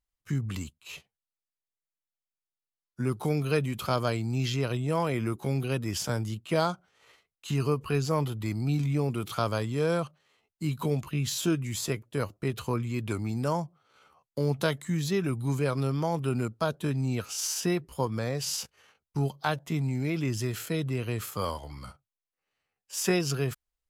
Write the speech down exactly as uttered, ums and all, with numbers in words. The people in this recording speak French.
public. Le Congrès du travail nigérian et le Congrès des syndicats, qui représentent des millions de travailleurs, y compris ceux du secteur pétrolier dominant, ont accusé le gouvernement de ne pas tenir ses promesses pour atténuer les effets des réformes. Ces réformes